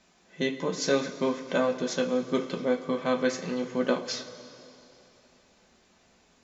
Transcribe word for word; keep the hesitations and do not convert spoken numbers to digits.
He put sales growth down to several good tobacco harvests and new products.